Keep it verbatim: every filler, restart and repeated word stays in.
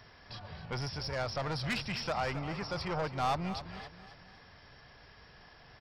Das ist das Erste. Aber das Wichtigste eigentlich ist, dass hier heute Abend